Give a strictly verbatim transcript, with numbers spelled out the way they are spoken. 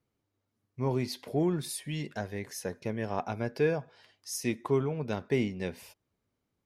Maurice Proulx suit avec sa caméra amateur ces colons d'un pays neuf.